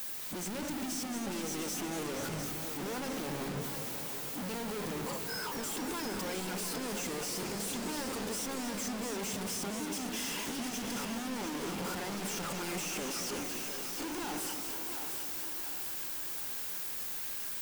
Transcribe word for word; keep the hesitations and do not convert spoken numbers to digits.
Возьмете письмо неизвестного века. Глава первая. Дорогой друг, уступаю твоей настойчивости, уступаю к описанию чудовищных событий, пережитых мною и похоронивших мое счастье. Ты прав.